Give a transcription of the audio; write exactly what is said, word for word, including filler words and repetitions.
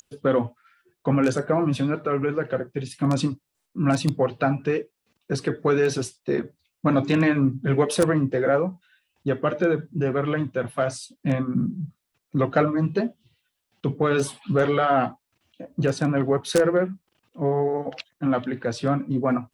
pero como les acabo de mencionar, tal vez la característica más, más importante es que puedes, este, bueno, tienen el web server integrado y aparte de, de ver la interfaz en, localmente, tú puedes verla ya sea en el web server o en la aplicación y bueno,